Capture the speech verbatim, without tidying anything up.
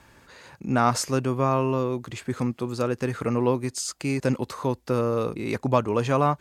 Následoval, když bychom to vzali tedy chronologicky, ten odchod Jakuba Doležala,